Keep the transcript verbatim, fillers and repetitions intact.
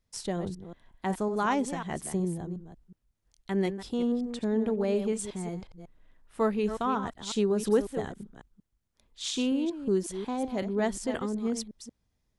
stone, as Eliza had seen them. And the king turned away his head, for he thought she was with them, she whose head had rested on his